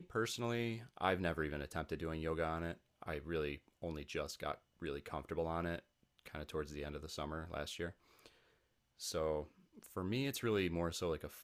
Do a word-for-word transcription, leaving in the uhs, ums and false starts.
Personally, I've never even attempted doing yoga on it. I really only just got really comfortable on it kind of towards the end of the summer last year. So for me, it's really more so like a